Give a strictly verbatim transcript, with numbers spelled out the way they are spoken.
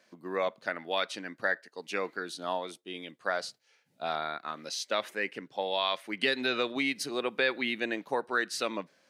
who grew up kind of watching Impractical Jokers and always being impressed uh, on the stuff they can pull off. We get into the weeds a little bit. We even incorporate some of